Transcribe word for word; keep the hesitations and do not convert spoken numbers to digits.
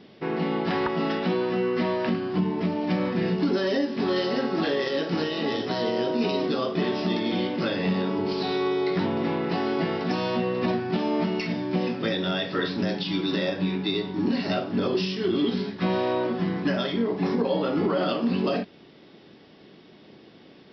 Live, live, live, live, live, he's got big plans. When I first met you, lad, you didn't have no shoes. Now you're crawling around like